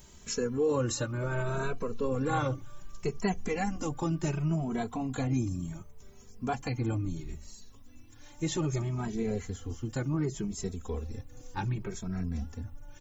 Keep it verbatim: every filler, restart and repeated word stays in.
se bolsa, me van a dar por todos lados. Te está esperando con ternura, con cariño. Basta que lo mires. Eso es lo que a mí más llega de Jesús, su ternura y su misericordia, a mí personalmente, ¿no?